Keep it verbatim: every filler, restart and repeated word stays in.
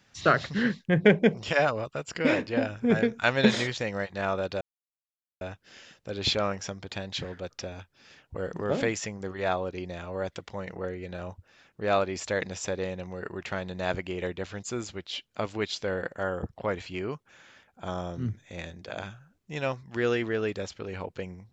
stuck. Yeah, well, that's good. Yeah, I'm I'm in a new thing right now that uh, that is showing some potential, but uh, we're we're Oh, facing the reality now. We're at the point where, you know, reality's starting to set in, and we're we're trying to navigate our differences, which of which there are quite a few. mm, Um, and uh, you know, really, really desperately hoping